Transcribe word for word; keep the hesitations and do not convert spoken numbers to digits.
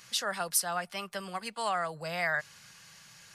Sure hope so. I think the more people are aware